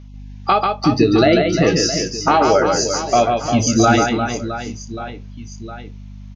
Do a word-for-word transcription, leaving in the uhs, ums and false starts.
up to the latest hours of his life.